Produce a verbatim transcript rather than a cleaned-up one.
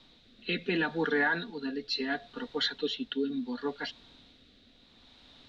Epe laburrean udaletxeak proposatu zituen borroka